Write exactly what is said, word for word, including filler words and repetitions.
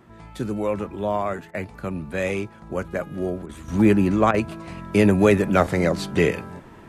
to the world at large and convey what that war was really like in a way that nothing else did.